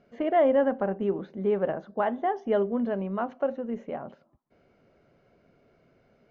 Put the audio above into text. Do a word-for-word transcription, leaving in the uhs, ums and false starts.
La cacera era de perdius, llebres, guatlles i alguns animals perjudicials.